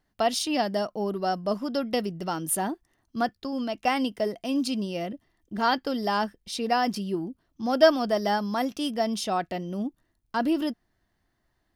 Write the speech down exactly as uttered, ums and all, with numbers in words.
ಪರ್ಷಿಯಾದ ಓರ್ವ ಬಹುದೊಡ್ಡ ವಿದ್ವಾಂಸ ಮತ್ತು mechanical engineer Fathullah ಶಿರಾಝಿಯು ಮೊದಮೊದಲ multi-gun shot ಅನ್ನು ಅಭಿವೃದ್ಧಿಪಡಿಸಿದನು.